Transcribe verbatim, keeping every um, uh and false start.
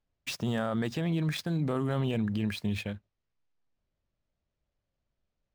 Girmiştin ya. Mac'e mi girmiştin? Burger'a mı gir- girmiştin işe?